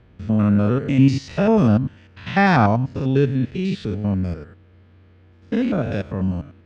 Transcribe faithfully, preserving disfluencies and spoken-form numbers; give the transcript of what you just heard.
one another, and he's telling them how to live in peace with one another. Think about that for a moment.